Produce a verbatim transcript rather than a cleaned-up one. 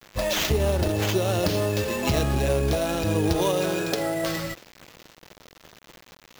Сердце не для кого.